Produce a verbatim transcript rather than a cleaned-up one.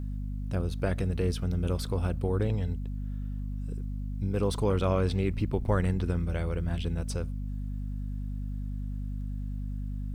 That was back in the days when the middle school had boarding, and middle schoolers always need people pouring into them, but I would imagine that's a